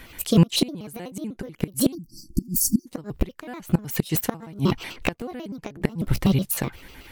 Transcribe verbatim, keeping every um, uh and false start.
С кем общение за один только день того прекрасного существования, которое никогда не повторится.